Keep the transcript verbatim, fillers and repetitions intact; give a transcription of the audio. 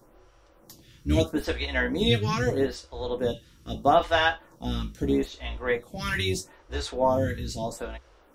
North Pacific Intermediate water is a little bit above that, um, produced in great quantities. This water is also an